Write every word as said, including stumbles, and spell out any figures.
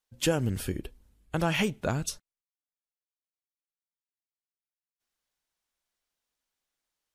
German food, and I hate that.